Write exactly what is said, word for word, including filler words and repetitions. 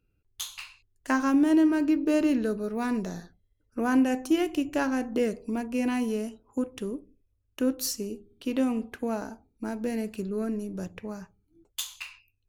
Kaka mene ma gibedo i lobo Rwanda. Rwanda tye ki kaka adek ma gin aye Hutu, Tutsi ki dong Twa ma bene kilwongo ni Batwa.